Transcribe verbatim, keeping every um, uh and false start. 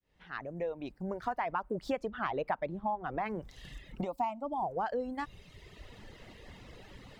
หาเดิมๆอีกมึงเข้าใจปะกูเครียดชิบหายเลยกลับไปที่ห้องอ่ะแม่งเดี๋ยวแฟนก็บอกว่าเอ้ยนะ